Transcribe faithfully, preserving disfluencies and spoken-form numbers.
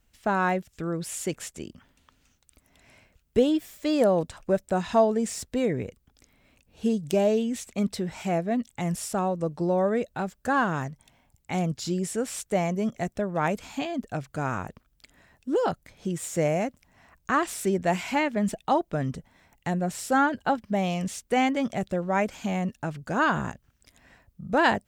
five through sixty. Be filled with the Holy Spirit. He gazed into heaven and saw the glory of God and Jesus standing at the right hand of God. Look, he said, I see the heavens opened and the Son of Man standing at the right hand of God. But